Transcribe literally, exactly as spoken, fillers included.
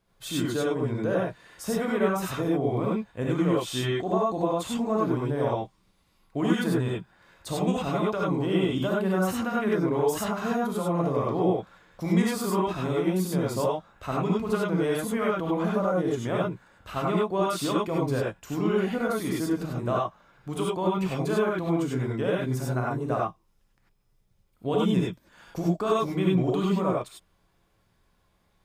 없이 유지하고 있는데 세금이랑 사 대 보험은 애누리 없이 꼬박꼬박 청구가 되고 있네요. 오일제님, 정부 방역당국이 이 단계나 삼 단계 등으로 상하향 조정을 하더라도 국민 스스로 방역에 힘쓰면서 방문 포장 등의 소비활동을 활발하게 해주면 방역과 지역경제 둘을 해결할 수 있을 듯합니다. 무조건 경제활동을 줄이는 게 능사는 아니다. 원희님, 국가 국민 모두 힘을 합쳐